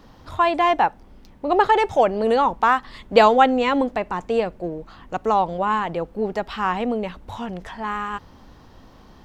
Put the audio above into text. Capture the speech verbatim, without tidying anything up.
ค่อยได้แบบมันก็ไม่ค่อยได้ผลมึงนึกออกปะเดี๋ยววันนี้มึงไปปาร์ตี้กับกูรับรองว่าเดี๋ยวกูจะพาให้มึงเนี่ยผ่อนคลาย